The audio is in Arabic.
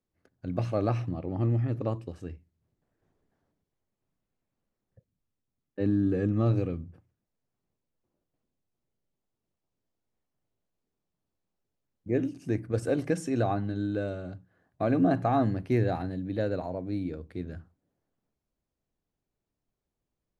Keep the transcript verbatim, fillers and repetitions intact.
البحر الأحمر، ما هو المحيط الأطلسي. ال- المغرب. قلت لك بسألك أسئلة عن ال- معلومات عامة كذا عن البلاد العربية وكذا.